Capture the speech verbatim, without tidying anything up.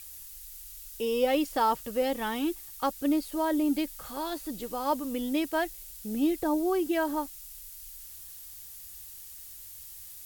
AI software राहें अपने सोआलें दे खास जवाब मिलने पर में टऊ होई गेआ हा।